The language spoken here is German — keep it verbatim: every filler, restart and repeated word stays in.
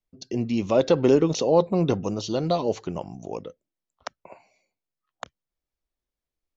in die Weiterbildungsordnung der Bundesländer aufgenommen wurde.